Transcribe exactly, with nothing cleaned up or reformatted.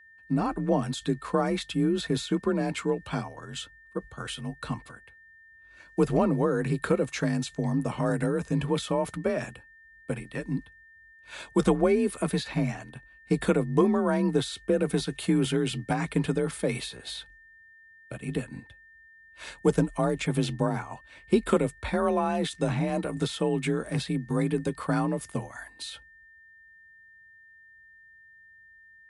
Not once did Christ use his supernatural powers for personal comfort. With one word, he could have transformed the hard earth into a soft bed, but he didn't. With a wave of his hand, he could have boomeranged the spit of his accusers back into their faces, but he didn't. With an arch of his brow, he could have paralyzed the hand of the soldier as he braided the crown of thorns.